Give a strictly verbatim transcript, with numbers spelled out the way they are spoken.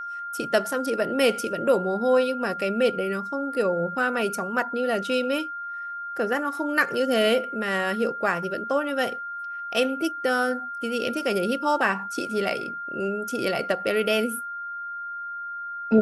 Chị tập xong chị vẫn mệt, chị vẫn đổ mồ hôi, nhưng mà cái mệt đấy nó không kiểu hoa mày chóng mặt như là gym ấy. Cảm giác nó không nặng như thế mà hiệu quả thì vẫn tốt như vậy. Em thích ờ, cái gì, em thích cả nhảy hip hop à? Chị thì lại ừ, chị thì lại tập belly dance.